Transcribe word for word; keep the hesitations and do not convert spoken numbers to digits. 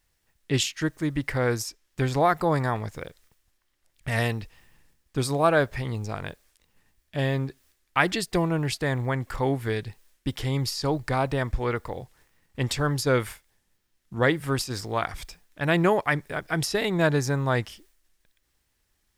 is strictly because there's a lot going on with it. And there's a lot of opinions on it. And I just don't understand when COVID became so goddamn political in terms of right versus left. And I know I'm I'm saying that as in like,